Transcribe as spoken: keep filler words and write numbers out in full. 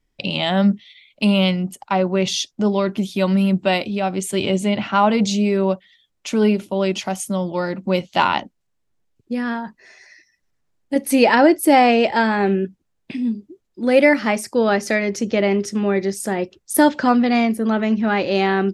am, and I wish the Lord could heal me, but he obviously isn't. How did you truly fully trust in the Lord with that? Yeah. Let's see. I would say um, later high school, I started to get into more just like self-confidence and loving who I am.